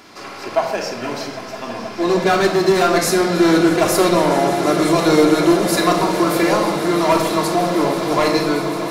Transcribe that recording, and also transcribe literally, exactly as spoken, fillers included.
C'est parfait, c'est bien aussi. Pour nous permettre d'aider un maximum de, de personnes, on a besoin de, de dons. C'est maintenant qu'il faut le faire. Plus on aura de financement, plus on pourra aider de